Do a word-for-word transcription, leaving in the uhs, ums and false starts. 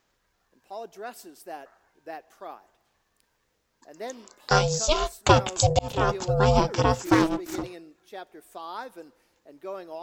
And Paul addresses that, that pride. And then Paul comes now to deal with other issues beginning in chapter five and, and going on.